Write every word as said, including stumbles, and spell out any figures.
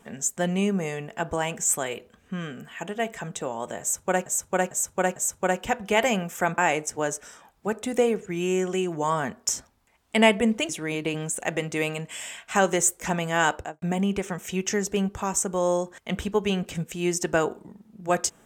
The new moon, a blank slate. Hmm, how did I come to all this? What I what I what I what I kept getting from guides was, what do they really want? And I'd been thinking readings I've been doing and how this coming up of many different futures being possible and people being confused about what